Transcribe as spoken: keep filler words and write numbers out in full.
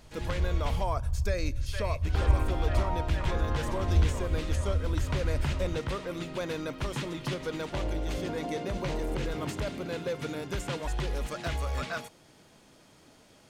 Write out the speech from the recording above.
The brain and the heart stay sharp because I feel a journey beginning that's worthy of sinning. You're certainly spinning, inadvertently winning, and personally driven, and working your shit and getting where you're fitting. I'm stepping and living, and this how I'm spitting forever and ever.